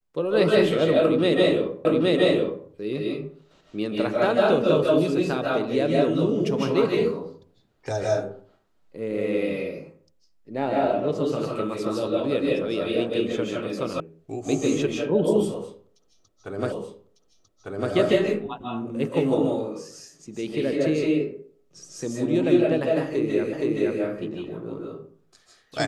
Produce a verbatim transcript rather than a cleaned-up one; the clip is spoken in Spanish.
Por lo menos ellos llegaron primero, primero, ¿sí? Mientras tanto, Estados Unidos estaba peleando mucho más lejos. Claro. Eh, nada, los rusos son los que más soldados perdieron, había veinte millones de personas. veinte millones de rusos. Tremendo. Imagínate, es como si te dijera, che, se murió la mitad de la gente de Argentina, boludo. Es